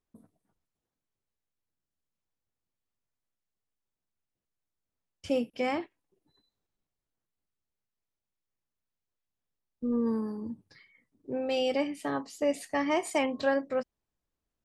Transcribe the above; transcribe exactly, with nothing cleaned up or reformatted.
ठीक है। हम्म मेरे हिसाब से इसका है सेंट्रल